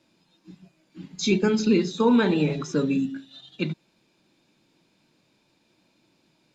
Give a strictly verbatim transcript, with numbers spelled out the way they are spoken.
Chickens lay so many eggs a week. It